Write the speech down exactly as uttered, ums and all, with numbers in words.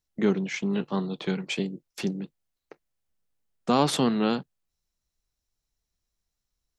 görünüşünü anlatıyorum şeyin filmin. Daha sonra